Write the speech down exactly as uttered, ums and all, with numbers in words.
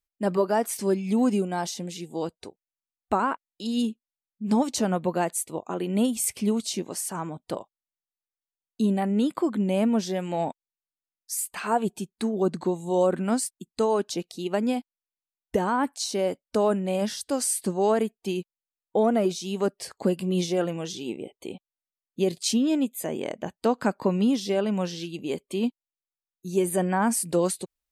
na bogatstvo ljudi u našem životu, pa i novčano bogatstvo, ali ne isključivo samo to. I na nikog ne možemo staviti tu odgovornost i to očekivanje da će to nešto stvoriti onaj život kojeg mi želimo živjeti. Jer činjenica je da to kako mi želimo živjeti je za nas dostupno.